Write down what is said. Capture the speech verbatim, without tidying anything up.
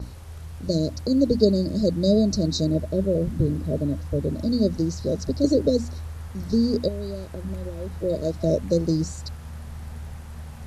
that in the beginning I had no intention of ever being called an expert in any of these fields, because it was the area of my life where I felt the least